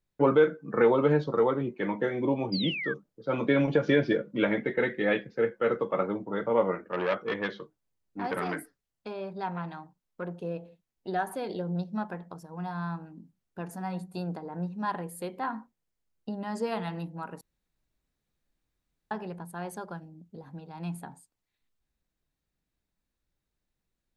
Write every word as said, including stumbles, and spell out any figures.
revolver, revuelves eso, revuelves y que no queden grumos y listo. O sea, no tiene mucha ciencia y la gente cree que hay que ser experto para hacer un puré de papa, pero en realidad es eso, A literalmente. veces es la mano, porque lo hace lo misma, per- o sea, una mm, persona distinta, la misma receta, y no llegan al mismo resultado. Que le pasaba eso con las milanesas.